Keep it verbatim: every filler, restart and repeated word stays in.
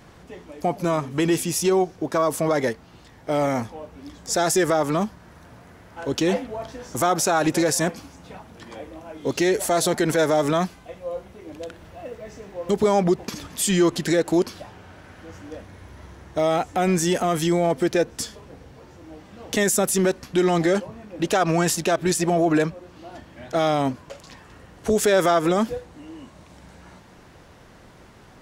pompe nan bénéficier ou capable font bagay. Euh, ça c'est valve là. OK. Valve ça est très simple. OK, façon que nous fait valve là. Nous prenons un bout de tuyau qui est très court. Euh, on dit environ peut-être quinze centimètres de longueur. Il y a moins, il y a plus, c'est bon problème. Euh, pour faire valve là,